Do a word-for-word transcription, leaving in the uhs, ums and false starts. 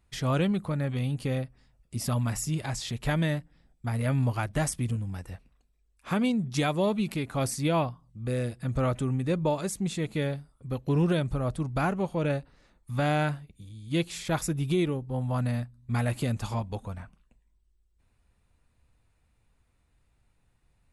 اشاره میکنه به این که عیسی مسیح از شکم مریم مقدس بیرون اومده. همین جوابی که کاسیا به امپراتور میده باعث میشه که به غرور امپراتور بر بخوره و یک شخص دیگه رو به عنوان ملکه انتخاب بکنه.